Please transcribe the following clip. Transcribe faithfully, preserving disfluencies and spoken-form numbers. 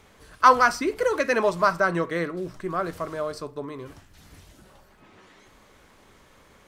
Aún así, creo que tenemos más daño que él. Uf, qué mal he farmeado esos dos minions.